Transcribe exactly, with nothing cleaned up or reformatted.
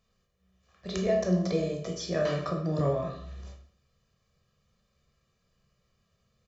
Привет, Андрей, Татьяна Камурова.